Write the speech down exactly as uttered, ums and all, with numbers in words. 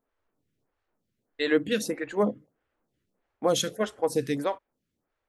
Et le pire, c'est que tu vois, moi, à chaque fois, je prends cet exemple.